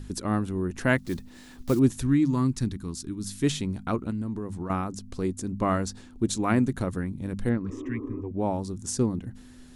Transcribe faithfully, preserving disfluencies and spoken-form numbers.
Its arms were retracted, but with three long tentacles it was fishing out a number of rods, plates, and bars which lined the covering and apparently strengthened the walls of the cylinder.